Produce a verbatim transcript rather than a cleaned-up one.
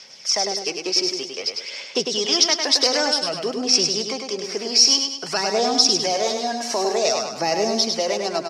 τις άλλες καιρικές συνθήκες. Και κυρίως να το αστερόσιμο ντουρ εισηγείται την χρήση βαρέων σιδερένιων φορέων, βαρέων σιδερένιων